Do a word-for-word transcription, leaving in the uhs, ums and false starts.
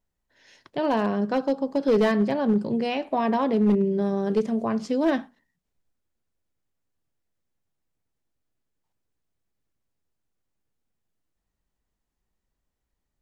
Chắc là có có có, có thời gian thì chắc là mình cũng ghé qua đó để mình ờ, đi tham quan xíu ha.